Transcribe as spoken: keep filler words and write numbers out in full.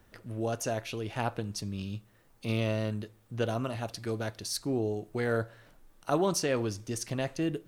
what's actually happened to me and that I'm going to have to go back to school, where I won't say I was disconnected,